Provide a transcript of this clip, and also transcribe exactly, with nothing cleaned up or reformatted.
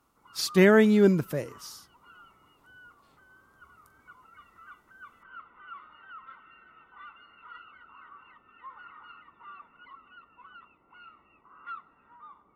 staring you in the face.